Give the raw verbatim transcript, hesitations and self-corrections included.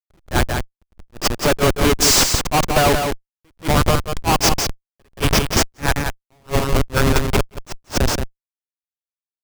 I know it's talk about pharma costs.